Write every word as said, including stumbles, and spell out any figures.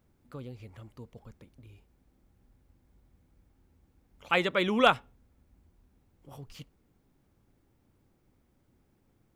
ก็ยังเห็นทำตัวปกติดีใครจะไปรู้ล่ะว่าเขาคิด